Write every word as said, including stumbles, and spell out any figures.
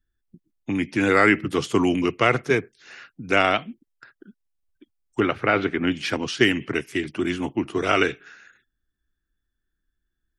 un itinerario piuttosto lungo e parte da quella frase che noi diciamo sempre, che il turismo culturale